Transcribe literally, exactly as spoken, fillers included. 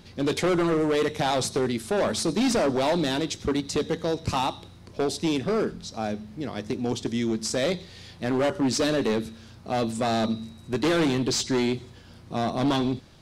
And the turnover rate of cows, thirty-four. So these are well-managed, pretty typical top Holstein herds, I, you know, I think most of you would say, and representative of um, the dairy industry uh, among